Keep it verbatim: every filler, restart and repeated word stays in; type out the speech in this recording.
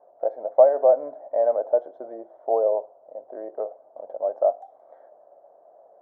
pressing the fire button, and I'm going to touch it to the foil in three, oh, let me turn the lights off.